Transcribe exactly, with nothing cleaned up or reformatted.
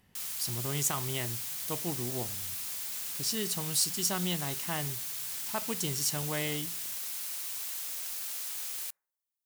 什么东西上面都不如我们。可是从实际上面来看，它不仅是成为